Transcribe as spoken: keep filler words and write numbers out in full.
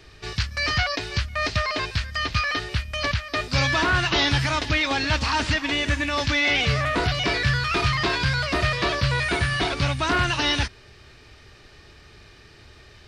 قربان عينك ربي ولا تحاسبني بذنوبي قربان عينك